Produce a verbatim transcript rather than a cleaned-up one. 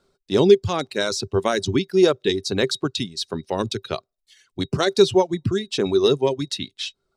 the only podcast that provides weekly updates and expertise from farm to cup. We practice what we preach and we live what we teach.